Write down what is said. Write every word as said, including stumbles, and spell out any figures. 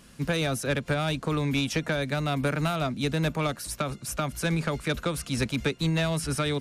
Peja z R P A i Kolumbijczyka Egana Bernala. Jedyny Polak w, sta- w stawce Michał Kwiatkowski z ekipy Ineos zajął